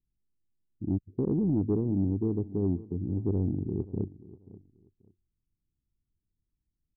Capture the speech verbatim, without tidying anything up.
ما شاء الله مدراء الموضوع ده كويس، يعني مدراء الموضوع ده كويس.